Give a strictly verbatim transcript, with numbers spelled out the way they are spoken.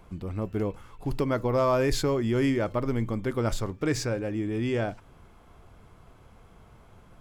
¿no? Pero justo me acordaba de eso y hoy aparte me encontré con la sorpresa de la librería